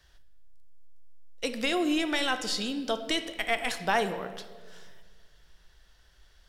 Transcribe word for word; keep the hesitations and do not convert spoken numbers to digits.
Ik wil hiermee laten zien dat dit er echt bij hoort.